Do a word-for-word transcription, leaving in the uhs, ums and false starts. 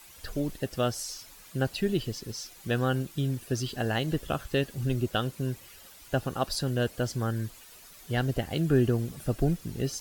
Tod etwas Natürliches ist, wenn man ihn für sich allein betrachtet und den Gedanken davon absondert, dass man ja mit der Einbildung verbunden ist,